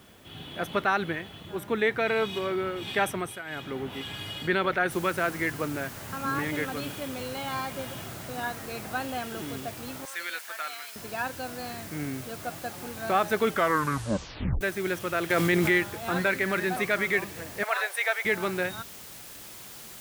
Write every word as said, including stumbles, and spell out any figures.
अस्पताल में, उसको लेकर क्या समस्या है आप लोगों की? बिना बताए सुबह से आज गेट बंद है, मेन गेट बंद से मिलने आए थे तो आज गेट बंद है, हम लोग को तकलीफ। सिविल अस्पताल में इंतजार कर रहे हैं जो कब तक खुल रहा है। तो आपसे कोई कारण नहीं? सिविल अस्पताल का मेन गेट, अंदर के इमरजेंसी का भी गेट, इमरजेंसी का भी गेट बंद है।